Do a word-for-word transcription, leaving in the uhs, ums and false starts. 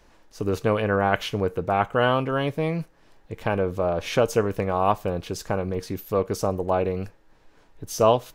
So there's no interaction with the background or anything. It kind of uh, shuts everything off, and it just kind of makes you focus on the lighting itself.